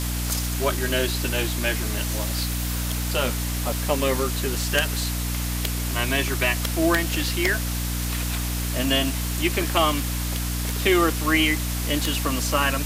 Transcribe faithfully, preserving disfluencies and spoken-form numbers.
what your nose-to-nose measurement was. So I've come over to the steps and I measure back four inches here, and then you can come two or three inches from the side. I'm